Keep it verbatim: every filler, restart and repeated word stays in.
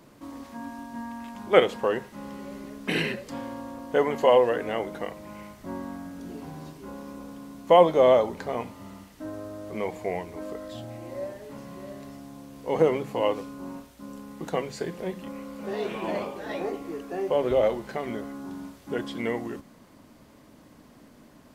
Let us pray. Heavenly Father, right now we come. Father God, we come for no form, no fashion. Oh, Heavenly Father, we come to say thank you. Thank you. Thank you. Thank you. Father God, we come to let you know we're